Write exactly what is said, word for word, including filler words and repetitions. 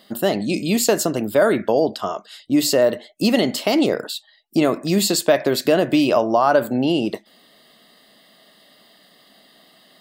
thing. You you said something very bold, Tom. You said, even in ten years, you know, you suspect there's going to be a lot of need